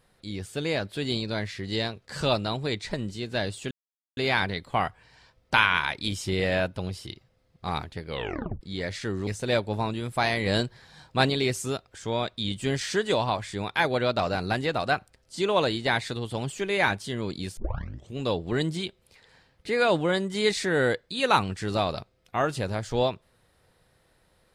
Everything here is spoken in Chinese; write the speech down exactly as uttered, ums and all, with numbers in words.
以色列最近一段时间可能会趁机在叙利亚这块儿打一些东西啊，这个也是如以色列国防军发言人曼尼利斯说，以军十九号使用爱国者导弹拦截导弹，击落了一架试图从叙利亚进入以色列空的无人机。这个无人机是伊朗制造的，而且他说